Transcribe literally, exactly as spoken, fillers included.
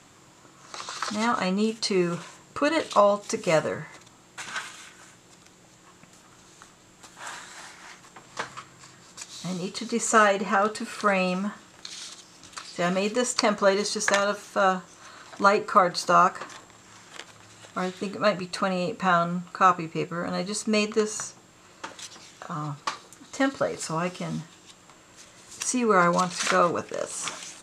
Now I need to put it all together. I need to decide how to frame. See, I made this template. It's just out of uh, light cardstock, or I think it might be twenty-eight pound copy paper, and I just made this uh, template so I can see where I want to go with this.